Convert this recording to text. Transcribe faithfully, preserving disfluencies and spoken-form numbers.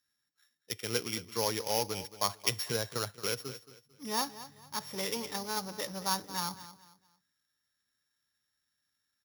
It can literally draw your organs back into their correct places. Yeah, absolutely. I'll have a bit of a rant now.